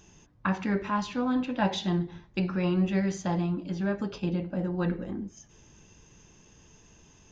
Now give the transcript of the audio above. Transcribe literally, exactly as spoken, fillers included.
After a pastoral introduction, the Granger setting is replicated by the woodwinds.